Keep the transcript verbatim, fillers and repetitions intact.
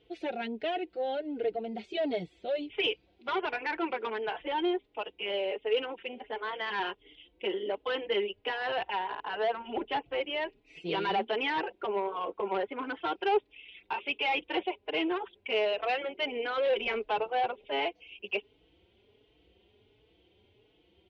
Vamos a arrancar con recomendaciones hoy. Sí, vamos a arrancar con recomendaciones porque se viene un fin de semana que lo pueden dedicar a, a ver muchas series sí. y a maratonear, como, como decimos nosotros. Así que hay tres estrenos que realmente no deberían perderse y que